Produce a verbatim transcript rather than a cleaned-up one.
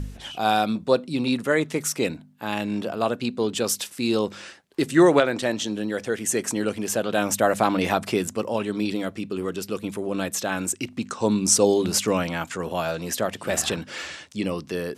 Um, but you need very thick skin, and a lot of people just feel, if you're well-intentioned and you're thirty-six and you're looking to settle down, start a family, have kids, but all you're meeting are people who are just looking for one-night stands, it becomes soul-destroying after a while, and you start to question, yeah. you know, the